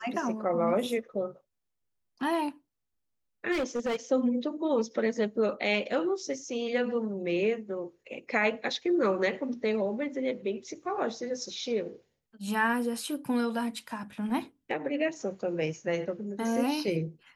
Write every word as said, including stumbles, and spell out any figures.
legal. Psicológico? É. Ah, esses aí são muito bons. Por exemplo, é, eu não sei se Ilha do Medo é, cai. Acho que não, né? Como terror, mas ele é bem psicológico. Você já assistiu? Já, já assistiu com o Leonardo DiCaprio, né? É obrigação também, isso daí todo mundo É. assistir.